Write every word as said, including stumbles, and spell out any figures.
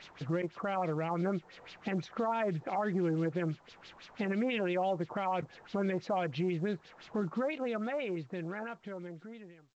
a great crowd around them, and scribes arguing with him. And immediately all the crowd, when they saw Jesus, were greatly amazed and ran up to him and greeted him.